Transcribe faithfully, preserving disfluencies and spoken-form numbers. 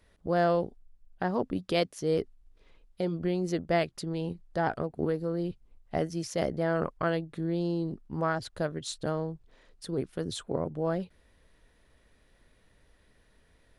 Well, I hope he gets it and brings it back to me, thought Uncle Wiggily, as he sat down on a green moss-covered stone to wait for the squirrel boy.